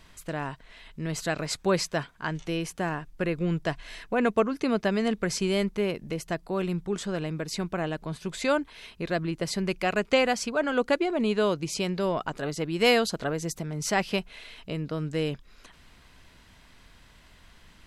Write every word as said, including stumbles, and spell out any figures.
Nuestra, nuestra respuesta ante esta pregunta. Bueno, por último, también el presidente destacó el impulso de la inversión para la construcción y rehabilitación de carreteras y, bueno, lo que había venido diciendo a través de videos, a través de este mensaje, en donde